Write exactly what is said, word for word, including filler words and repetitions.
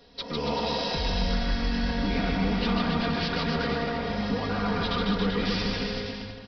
We have more time for discovery. One hour to embrace.